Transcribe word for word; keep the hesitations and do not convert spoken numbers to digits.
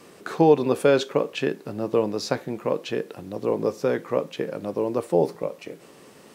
Chord on the first crotchet, another on the second crotchet, another on the third crotchet, another on the fourth crotchet.